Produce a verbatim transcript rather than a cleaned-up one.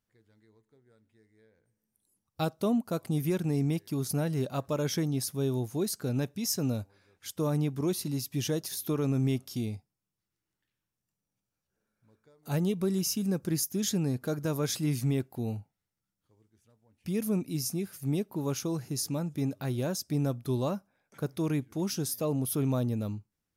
О том, как неверные Мекки узнали о поражении своего войска, написано, что они бросились бежать в сторону Мекки. Они были сильно пристыжены, когда вошли в Мекку. Первым из них в Мекку вошел Хисман бин Аяс бин Абдулла, который позже стал мусульманином.